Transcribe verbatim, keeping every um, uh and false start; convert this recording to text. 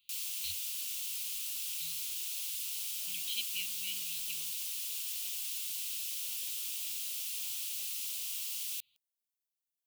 Включи первое видео.